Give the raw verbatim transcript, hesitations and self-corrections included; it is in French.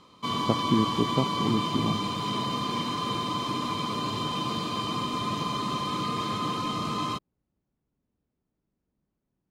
Parce qu'il est trop tard pour le suivant.